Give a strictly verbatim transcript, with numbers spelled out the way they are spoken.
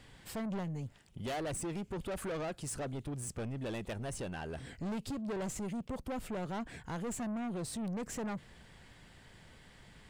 fin de l'année. Il y a la série Pour toi Flora qui sera bientôt disponible à l'international. L'équipe de la série Pour toi Flora a récemment reçu une excellente